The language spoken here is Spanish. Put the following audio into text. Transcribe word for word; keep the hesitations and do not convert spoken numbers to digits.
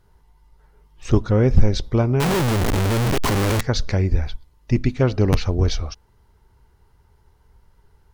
Su cabeza es plana y ascendente con orejas caídas, típicas de los sabuesos.